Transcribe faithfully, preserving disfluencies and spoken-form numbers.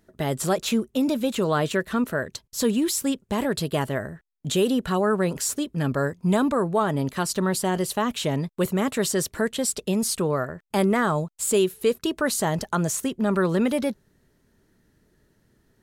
Beds let you individualize your comfort, so you sleep better together. J D Power ranks Sleep Number number one in customer satisfaction with mattresses purchased in-store. And now, save fifty percent on the Sleep Number Limited Edition.